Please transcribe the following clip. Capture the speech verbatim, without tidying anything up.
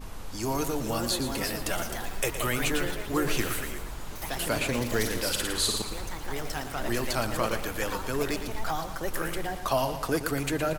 You're the ones who get it done. At Grainger, we're here for you. Professional grade industrial support. Real-time product, Real-time product availability. Call click Grainger dot com. Call click Grainger dot com.